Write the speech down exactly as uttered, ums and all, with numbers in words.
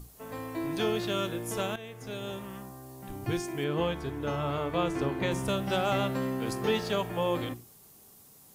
durch alle Zeiten. Du bist mir heute nah, warst auch gestern da, wirst mich auch morgen